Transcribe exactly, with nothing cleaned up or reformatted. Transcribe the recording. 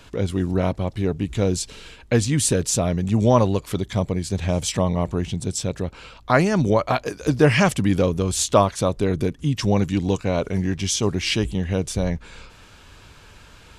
as we wrap up here, because as you said, Simon, you want to look for the companies that have strong operations, et cetera. I am what there have to be though those stocks out there that each one of you look at and you're just sort of shaking your head saying,